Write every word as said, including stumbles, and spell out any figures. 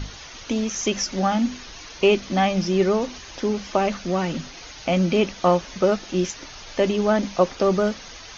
T six one eight nine zero two five Y and date of birth is thirty-first October